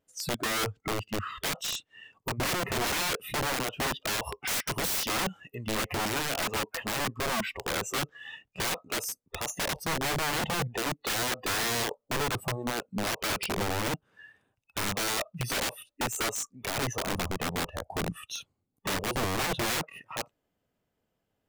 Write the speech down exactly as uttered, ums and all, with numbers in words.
Züge durch die Stadt. Und neben Kanal führen natürlich auch Strüsschen in die Kanäle, also kleine Blumensträuße. Ja, das passt ja auch zum Bürgerwetter, denkt da der unbefangene norddeutsche Junge. Aber wie so oft ist das gar nicht so einfach mit der Wortherkunft. Der Rosenmontag hat